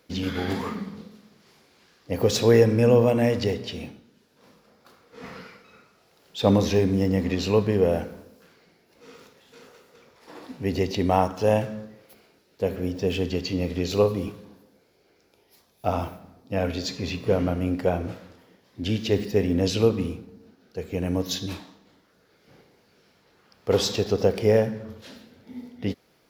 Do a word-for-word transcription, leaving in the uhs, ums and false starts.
vidí Bůh jako svoje milované děti. Samozřejmě někdy zlobivé. Vy děti máte, tak víte, že děti někdy zlobí. A já vždycky říkám maminkám, dítě, který nezlobí, tak je nemocný. Prostě to tak je.